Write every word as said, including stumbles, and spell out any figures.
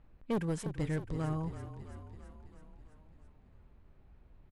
It was a bitter blow.